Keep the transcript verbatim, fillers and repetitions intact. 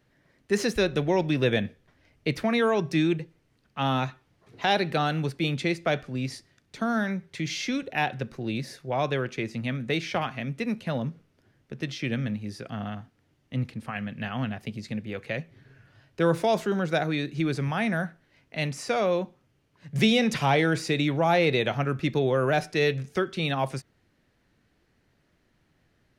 This is the, the world we live in. A twenty-year-old dude uh, had a gun, was being chased by police, turned to shoot at the police while they were chasing him. They shot him, didn't kill him, but did shoot him, and he's uh, in confinement now, and I think he's going to be okay. There were false rumors that he, he was a minor, and so the entire city rioted. one hundred people were arrested, thirteen officers.